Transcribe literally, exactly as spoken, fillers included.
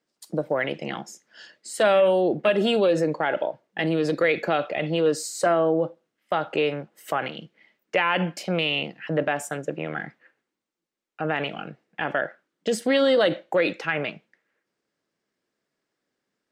before anything else. So, but he was incredible, and he was a great cook, and he was so fucking funny. Dad, to me, had the best sense of humor of anyone ever. Just really like great timing.